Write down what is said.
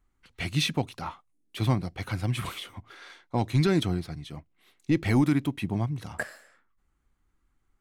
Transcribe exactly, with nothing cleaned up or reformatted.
백이십억이다. 죄송합니다. 백삼십억이죠. 어, 굉장히 저예산이죠. 이 배우들이 또 비범합니다.